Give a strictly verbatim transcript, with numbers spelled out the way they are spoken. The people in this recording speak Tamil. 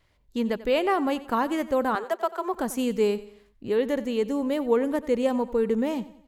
இந்த பேனா மை காகிதத்தோட அந்த பக்கமும் கசியுதே. எழுதுறது எதுவுமே ஒழுங்கா தெரியாம போயிடுமே.